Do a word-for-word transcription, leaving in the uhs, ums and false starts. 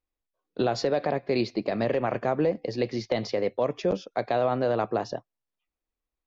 La seva característica més remarcable és l'existència de porxos a cada banda de la plaça.